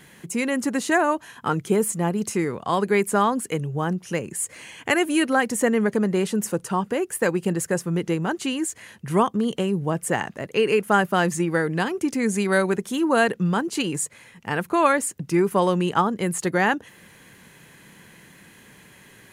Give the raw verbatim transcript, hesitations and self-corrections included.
Tune into the show on Kiss ninety-two. All the great songs in one place. And if you'd like to send in recommendations for topics that we can discuss for Midday Munchies, drop me a WhatsApp at eight eight five five zero nine two zero with the keyword Munchies. And of course, do follow me on Instagram